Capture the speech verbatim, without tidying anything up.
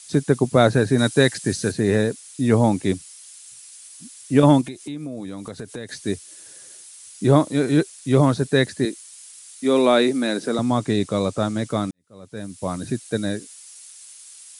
sitten kun pääsee siinä tekstissä siihen johonkin, johonkin imuun, jonka se teksti, johon, johon se teksti jollain ihmeellisellä magiikalla tai mekaniikalla tempaa, niin sitten ne